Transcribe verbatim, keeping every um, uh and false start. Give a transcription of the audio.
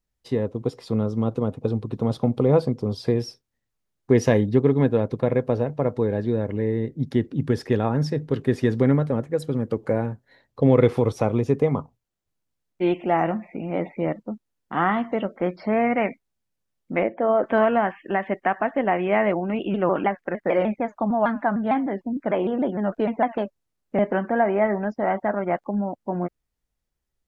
Cierto, pues que son unas matemáticas un poquito más complejas, entonces, pues ahí yo creo que me va a tocar repasar para poder ayudarle y que, y pues que él avance, porque si es bueno en matemáticas, pues me toca como reforzarle ese tema. Sí, claro, sí, es cierto. Ay, pero qué chévere. Ve todo, todas las, las etapas de la vida de uno y, y lo, las preferencias, cómo van cambiando. Es increíble. Y uno piensa que, que de pronto la vida de uno se va a desarrollar como, como